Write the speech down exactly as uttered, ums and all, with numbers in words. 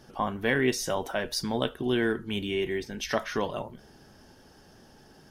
upon various cell types, molecular mediators, and structural elements.